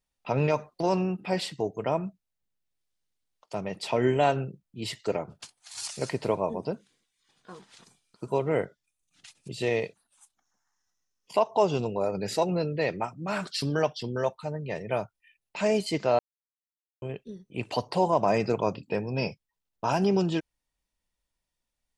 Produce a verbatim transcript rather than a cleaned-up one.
박력분 팔십오 그램, 그다음에 전란 이십 그램 이렇게 들어가거든. 응. 어. 그거를 이제 섞어주는 거야. 근데 섞는데 막, 막 주물럭 주물럭 하는 게 아니라 파이지가 응. 이 버터가 많이 들어가기 때문에 많이 문질